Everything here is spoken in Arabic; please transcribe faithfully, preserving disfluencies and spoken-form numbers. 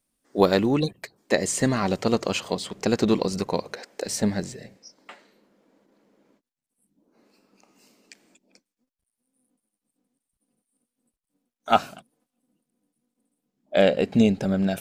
وقالوا لك تقسمها على ثلاث اشخاص والثلاثه دول اصدقائك، هتقسمها ازاي؟ اه. آه، اتنين تمام.